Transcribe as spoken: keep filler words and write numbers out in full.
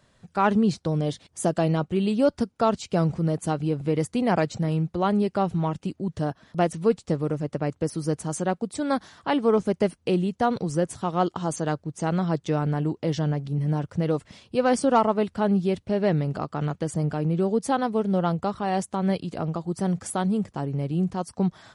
Կարմիր տոն էր, սակայն ապրիլի յոթը կարճ կյանք ունեցավ եւ վերստին առաջնային պլան եկավ մարտի ութը, բայց ոչ թե որովհետեւ այդպես ուզեց հասարակությունը, այլ որովհետեւ էլիտան ուզեց խաղալ հասարակությանը հաճոյանալու էժանագին հնարքներով։ Եվ այսօր առավել քան երբևէ մենք ականատես ենք այն իրողությանը, որ նորանկախ Հայաստանը իր անկախության քսանհինգ տարիների ընթացքում